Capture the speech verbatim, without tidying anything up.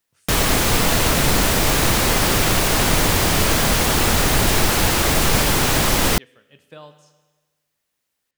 Different. It felt